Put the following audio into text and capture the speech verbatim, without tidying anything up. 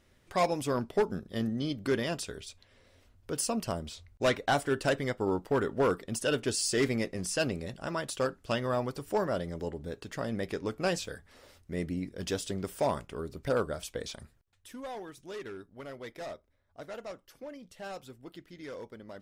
Problems are important and need good answers. But sometimes, like after typing up a report at work, instead of just saving it and sending it, I might start playing around with the formatting a little bit to try and make it look nicer, maybe adjusting the font or the paragraph spacing. Two hours later, when I wake up, I've got about twenty tabs of Wikipedia open in my